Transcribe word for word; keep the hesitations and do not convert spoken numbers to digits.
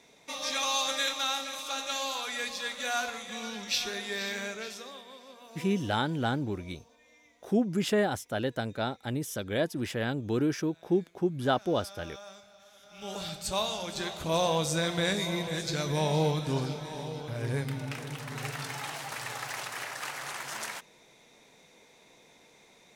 ही ल्हान ल्हान भुरगीं. खूब विशय आसताले तांकां आनी सगळ्याच विशयांक बऱ्योशो खूब खूब जापो आसताल्यो.